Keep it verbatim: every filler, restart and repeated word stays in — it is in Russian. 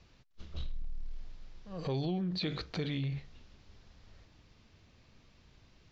лунтик три